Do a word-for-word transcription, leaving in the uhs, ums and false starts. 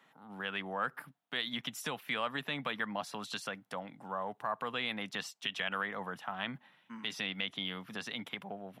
really work, but you can still feel everything, but your muscles just like don't grow properly and they just degenerate over time, mm. basically making you just incapable